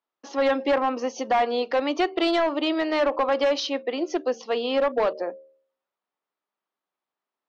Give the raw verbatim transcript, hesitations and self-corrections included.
На своем первом заседании Комитет принял временные руководящие принципы своей работы.